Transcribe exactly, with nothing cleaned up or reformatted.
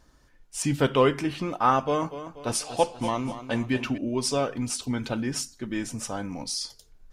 Sie verdeutlichen aber, dass Hodtmann ein virtuoser Instrumentalist gewesen sein muss.